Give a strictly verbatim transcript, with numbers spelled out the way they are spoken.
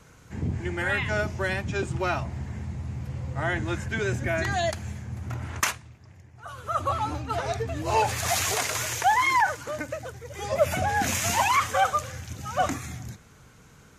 Numerica branch as well. All right, let's do this, guys. Let's do it. Oh. Oh.